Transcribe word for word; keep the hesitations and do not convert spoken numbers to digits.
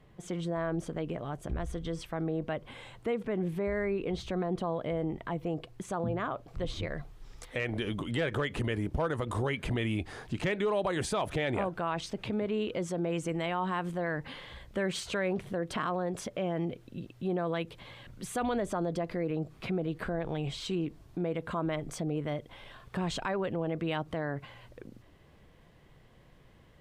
message them, so they get lots of messages from me. But they've been very instrumental in, I think, selling out this year. And uh, you got a great committee, part of a great committee. You can't do it all by yourself, can you? Oh, gosh. The committee is amazing. They all have their their strength, their talent. And, you know, like someone that's on the decorating committee currently, she made a comment to me that, gosh, I wouldn't want to be out there